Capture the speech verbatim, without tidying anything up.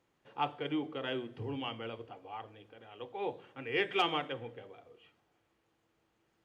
આ કર્યું કરાયું ધૂળમાં મેળવતા વાર નહીં કરે આ લોકો, અને એટલા માટે હું કહેવા આવ્યો છું